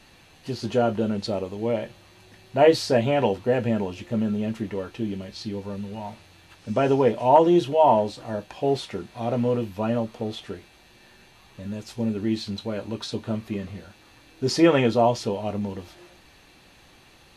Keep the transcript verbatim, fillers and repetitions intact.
gets the job done and it's out of the way. Nice uh, handle, grab handle as you come in the entry door too, you might see over on the wall. And by the way, all these walls are upholstered, automotive vinyl upholstery. And that's one of the reasons why it looks so comfy in here. The ceiling is also automotive